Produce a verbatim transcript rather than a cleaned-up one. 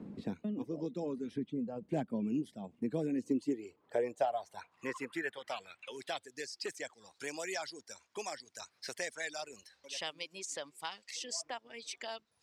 Am făcut douăzeci și cinci, dar pleacă oameni, nu stau. Din cauza nesimțirii care în țara asta. Nesimțire totală. Uitați, deci ce-ți acolo? Primăria ajută. Cum ajută? Să stai fraier la rând. Și am venit să-mi fac și stau aici ca